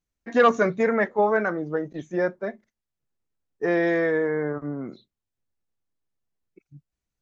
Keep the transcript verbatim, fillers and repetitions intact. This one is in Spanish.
quiero sentirme joven a mis veintisiete. Eh,